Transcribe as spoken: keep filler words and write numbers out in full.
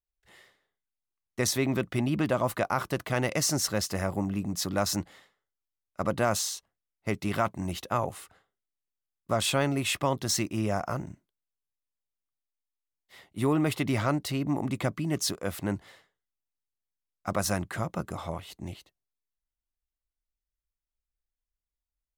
Deswegen wird penibel darauf geachtet, keine Essensreste herumliegen zu lassen. Aber das hält die Ratten nicht auf. Wahrscheinlich spornt es sie eher an. Joel möchte die Hand heben, um die Kabine zu öffnen, aber sein Körper gehorcht nicht.